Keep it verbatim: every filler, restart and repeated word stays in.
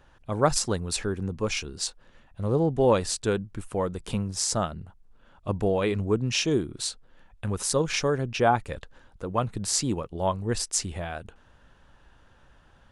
A rustling was heard in the bushes, and a little boy stood before the king's son, a boy in wooden shoes, and with so short a jacket that one could see what long wrists he had.